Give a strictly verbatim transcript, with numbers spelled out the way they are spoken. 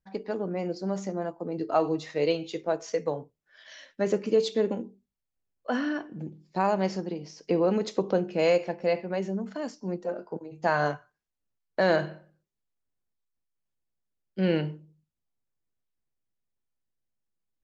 que pelo menos uma semana comendo algo diferente pode ser bom. Mas eu queria te perguntar. Ah, fala mais sobre isso. Eu amo, tipo, panqueca, crepe, mas eu não faço com muita, com muita... Ah, hum,